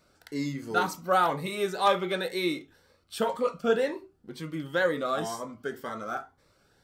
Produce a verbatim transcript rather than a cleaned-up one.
Evil. That's brown. He is either going to eat chocolate pudding, which would be very nice. Oh, I'm a big fan of that.